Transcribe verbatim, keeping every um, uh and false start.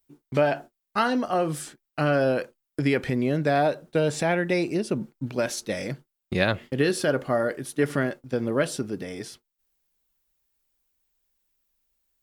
but I'm of uh, the opinion that uh, Saturday is a blessed day. Yeah. It is set apart. It's different than the rest of the days.